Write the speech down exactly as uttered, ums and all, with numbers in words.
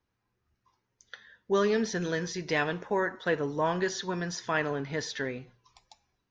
Williams and Lindsay Davenport play the longest women's final in history.